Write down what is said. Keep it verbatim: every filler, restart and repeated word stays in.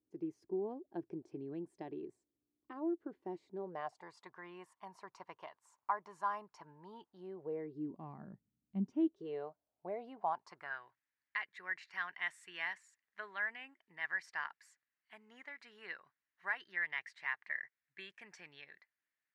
University School of Continuing Studies. Our professional master's degrees and certificates are designed to meet you where you are and take you where you want to go. At Georgetown S C S, the learning never stops, and neither do you. Write your next chapter. Be continued.